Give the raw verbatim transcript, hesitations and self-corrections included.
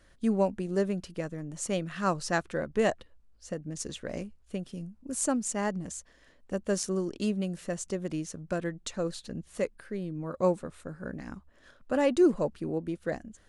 "You won't be living together in the same house after a bit," said Missus Ray, thinking, with some sadness, that those little evening festivities of buttered toast and thick cream were over for her now. "But I do hope you will be friends.